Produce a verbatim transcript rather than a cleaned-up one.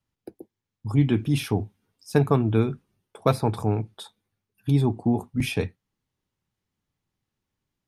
Rue de Pichot, cinquante-deux, trois cent trente Rizaucourt-Buchet